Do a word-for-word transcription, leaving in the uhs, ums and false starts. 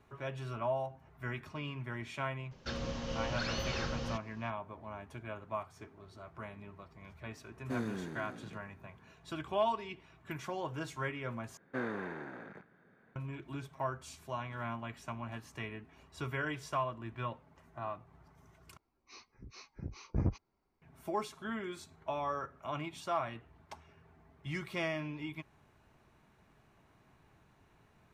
edges at all. Very clean, very shiny. I have no fingerprints on here now, but when I took it out of the box, it was uh, brand new looking. Okay, so it didn't have any scratches or anything. So the quality control of this radio, my loose parts flying around like someone had stated. So very solidly built. Uh, four screws are on each side. You can you can.